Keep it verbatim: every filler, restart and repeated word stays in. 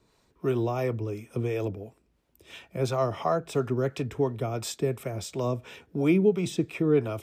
reliably available. As our hearts are directed toward God's steadfast love, we will be secure enough